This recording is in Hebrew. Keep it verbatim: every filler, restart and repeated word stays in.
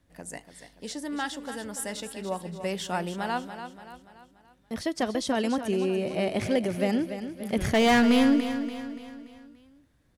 כזה. יש איזה משהו כזה נושא שכאילו הרבה שואלים עליו? אני חושבת שהרבה שואלים אותי איך לגוון את חיי המין.